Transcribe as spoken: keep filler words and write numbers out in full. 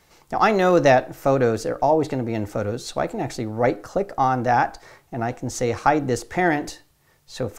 Now I know that photos are always going to be in Photos, so I can actually right click on that and I can say hide this parent. So